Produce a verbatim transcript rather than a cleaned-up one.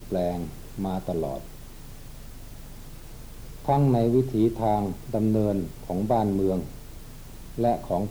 แปลงมาตลอดทั้งในวิถีทางดำเนินของบ้านเมืองและของ